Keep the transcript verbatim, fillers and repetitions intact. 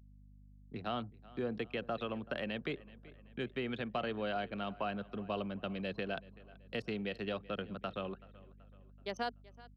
Ihan työntekijätasolla, mutta enempi nyt viimeisen parin vuoden aikana on painottunut valmentaminen siellä esimies- ja johtoryhmätasolla. Ja sä oot